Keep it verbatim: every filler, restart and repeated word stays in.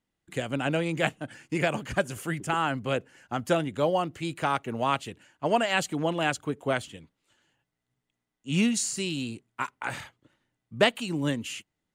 Kevin. I know you got you got all kinds of free time, but I'm telling you, go on Peacock and watch it. I want to ask you one last quick question. You see, I, I, Becky Lynch